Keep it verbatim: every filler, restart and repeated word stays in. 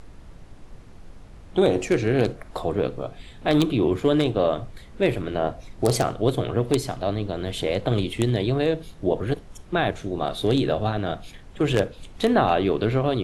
对，确实是口水歌。哎，你比如说那个，为什么呢？我想，我总是会想到那个那谁，邓丽君的，因为我不是卖出嘛，所以的话呢，就是真的啊，有的时候你